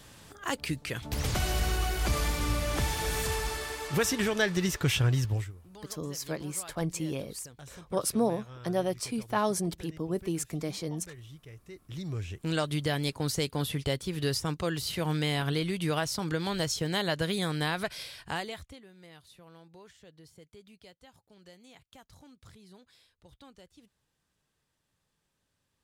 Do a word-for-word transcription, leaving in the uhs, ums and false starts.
à Cuques. Voici le journal d'Élise Cochin. Élise, bonjour. Hospitals for at least twenty years. What's more, another two thousand people with these conditions. Lors du dernier conseil consultatif de Saint-Paul-sur-Mer, l'élu du Rassemblement national, Adrien Nave, a alerté le maire sur l'embauche de cet éducateur condamné à quatre ans de prison pour tentative